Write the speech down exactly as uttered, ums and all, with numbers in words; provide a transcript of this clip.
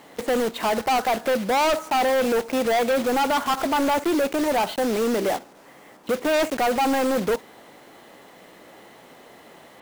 ਕਿਸੇ ਨੂੰ ਛੱਡਤਾ करके बहुत सारे लोग रह गए जिन्हों का हक बनता सी लेकिन राशन नहीं मिलिया। जिथे इस गल का मैनूं दुख